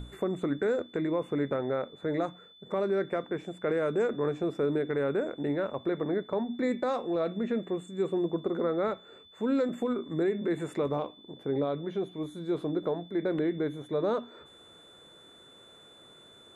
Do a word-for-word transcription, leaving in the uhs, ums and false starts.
Fund சொல்லிட்டு தெளிவாக சொல்லிட்டாங்க. சரிங்களா? காலேஜில் கேப்டேஷன்ஸ் கிடையாது, டொனேஷன்ஸ் எதுவுமே கிடையாது. நீங்கள் அப்ளை பண்ணுங்கள். கம்ப்ளீட்டாக உங்களுக்கு அட்மிஷன் ப்ரொசீஜர்ஸ் வந்து கொடுத்துருக்குறாங்க. ஃபுல் அண்ட் ஃபுல் மெரிட் பேசிஸில் தான். சரிங்களா? அட்மிஷன்ஸ் ப்ரொசீஜர்ஸ் வந்து கம்ப்ளீட்டாக மெரிட் பேசிஸில் தான்.